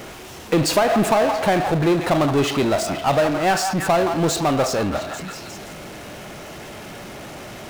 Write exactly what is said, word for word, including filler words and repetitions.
Im zweiten Fall, kein Problem, kann man durchgehen lassen. Aber im ersten Fall muss man das ändern.